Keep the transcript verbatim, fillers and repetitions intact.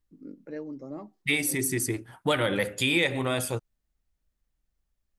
pregunto, ¿no? Sí, sí, sí, sí. Bueno, el esquí es uno de esos